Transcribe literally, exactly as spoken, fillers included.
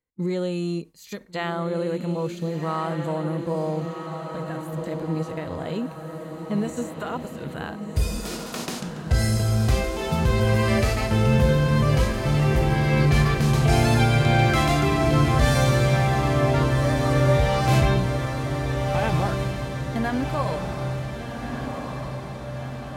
really stripped down, really like emotionally raw and vulnerable. Like that's the type of music I like. And this is the opposite of that. Hi, I'm Mark. And I'm Nicole.